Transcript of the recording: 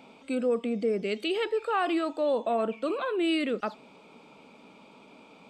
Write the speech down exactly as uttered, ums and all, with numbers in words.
की रोटी दे देती है भिखारियों को और तुम अमीर